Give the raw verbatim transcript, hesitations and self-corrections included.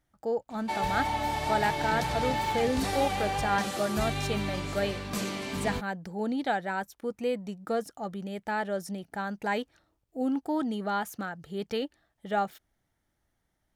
को अन्तमा कलाकारहरू फिल्मको प्रचार गर्न चेन्नई गए, जहाँ धोनी र राजपूतले दिग्गज अभिनेता रजनीकान्तलाई उनको निवासमा भेटे र